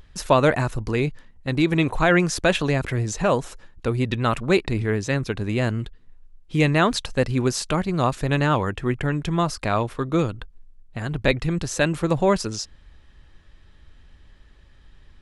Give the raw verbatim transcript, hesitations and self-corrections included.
his father affably, and even inquiring specially after his health, though he did not wait to hear his answer to the end. He announced that he was starting off in an hour to return to Moscow for good, and begged him to send for the horses.